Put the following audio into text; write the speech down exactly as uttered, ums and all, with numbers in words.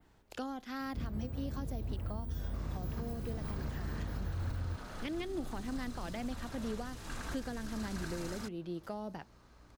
ก็ถ้าทำให้พี่เข้าใจผิดก็ขอโทษด้วยละกันค่ะงั้นงั้นหนูขอทำงานต่อได้ไหมคะพอดีว่าคือกำลังทำงานอยู่เลยแล้วอยู่ดีๆก็แบบ